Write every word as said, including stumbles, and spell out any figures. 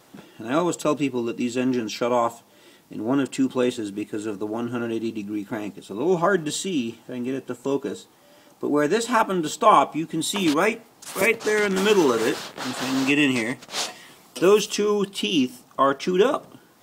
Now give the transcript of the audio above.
And I always tell people that these engines shut off in one of two places because of the one hundred eighty degree crank. It's a little hard to see if I can get it to focus, but where this happened to stop, you can see right right there in the middle of it, if I can get in here, those two teeth are chewed up.